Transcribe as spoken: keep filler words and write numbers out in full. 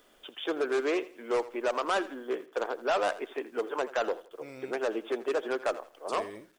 succión del bebé, lo que la mamá le traslada es el, lo que se llama el calostro, mm. que no es la leche entera, sino el calostro, ¿no? Sí.